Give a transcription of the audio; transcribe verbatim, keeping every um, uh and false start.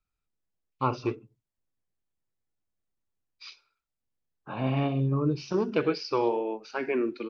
Ah sì. Eh, onestamente questo sai che non te lo